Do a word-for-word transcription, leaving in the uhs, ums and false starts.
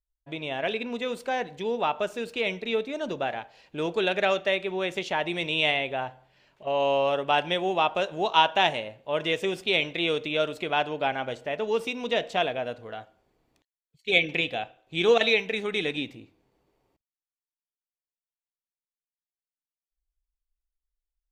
भी नहीं आ रहा, लेकिन मुझे उसका जो वापस से उसकी एंट्री होती है ना दोबारा, लोगों को लग रहा होता है कि वो ऐसे शादी में नहीं आएगा, और बाद में वो वापस वो आता है और जैसे उसकी एंट्री होती है और उसके बाद वो गाना बजता है, तो वो सीन मुझे अच्छा लगा था थोड़ा, उसकी एंट्री का, हीरो वाली एंट्री थोड़ी लगी थी।